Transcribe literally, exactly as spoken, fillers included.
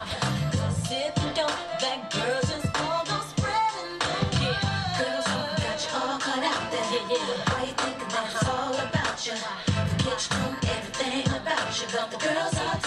Why you think that's all about you? The kitchen, everything about you, but the girls are